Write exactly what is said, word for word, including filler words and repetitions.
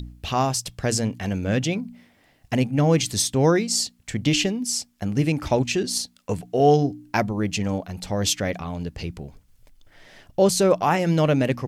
past, present, and emerging, and acknowledge the stories, traditions, and living cultures of all Aboriginal and Torres Strait Islander people. Also, I am not a medical